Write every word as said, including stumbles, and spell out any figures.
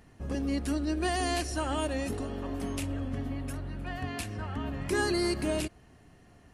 अपनी धुन में सारे को गली गली